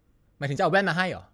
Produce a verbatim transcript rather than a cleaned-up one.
หมายถึงจะเอาแว่นมาให้เหรอ